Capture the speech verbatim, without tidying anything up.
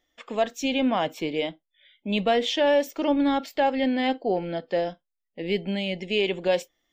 в квартире матери. Небольшая, скромно обставленная комната. Видны дверь в гостиную